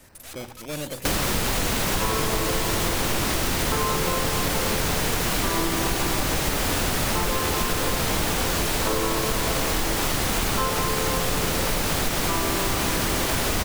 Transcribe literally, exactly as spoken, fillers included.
So one of the